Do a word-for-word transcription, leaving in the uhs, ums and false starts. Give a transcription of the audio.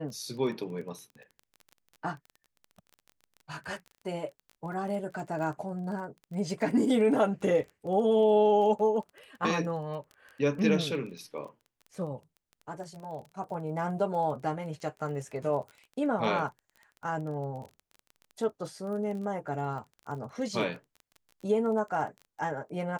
うん。すごいと思いますね。あ、分かっておられる方がこんな身近にいるなんて、おお、あえ、の、やってらっしゃうん、るんですか？そう。私も過去に何度もダメにしちゃったんですけど、今はい、は、あの、ちょっと数年前から、あの、富士、はい。家の中、あの、家の中